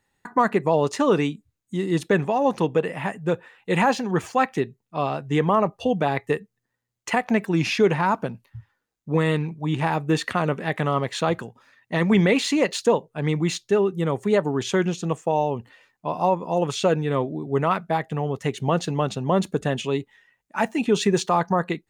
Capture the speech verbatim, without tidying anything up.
market volatility, it's been volatile, but it ha- the it hasn't reflected uh, the amount of pullback that technically should happen when we have this kind of economic cycle. And we may see it still. I mean, we still, you know, if we have a resurgence in the fall, and all, all of a sudden, you know, we're not back to normal, it takes months and months and months potentially, I think you'll see the stock market